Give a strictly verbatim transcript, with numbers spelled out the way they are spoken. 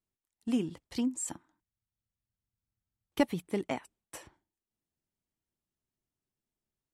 Lillprinsen. Kapitel ett.